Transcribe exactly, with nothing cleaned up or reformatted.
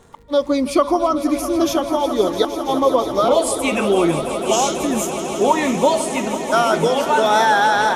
A**ına koyayım Şako Mantrix'in de Şako alıyor. Ya ama bak lan. Ghost yedim o oyun. Artist. Oyun Ghost yedim. Ha Ghost bu ha.